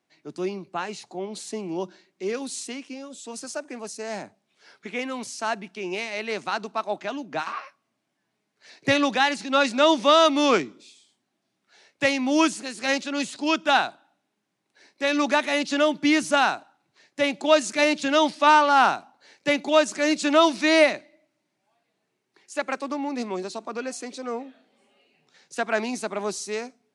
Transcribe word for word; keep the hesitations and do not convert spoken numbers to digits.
Eu estou em paz com o Senhor. Eu sei quem eu sou. Você sabe quem você é? Porque quem não sabe quem é, é levado para qualquer lugar. Tem lugares que nós não vamos. Tem músicas que a gente não escuta. Tem lugar que a gente não pisa. Tem coisas que a gente não fala. Tem coisas que a gente não vê. Isso é para todo mundo, irmãos. Não é só para adolescente, não. Isso é para mim, isso é para você.